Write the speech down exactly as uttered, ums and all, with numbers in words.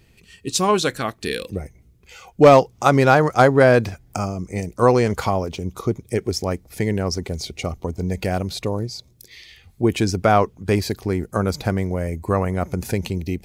It's always a cocktail. Right. Well, I mean, I, I read um, in early in college and couldn't, it was like fingernails against a chalkboard, the Nick Adams stories, which is about basically Ernest Hemingway growing up and thinking deep